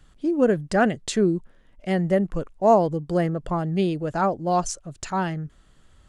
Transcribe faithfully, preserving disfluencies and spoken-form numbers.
He would have done it too, and then put all the blame upon me without loss of time.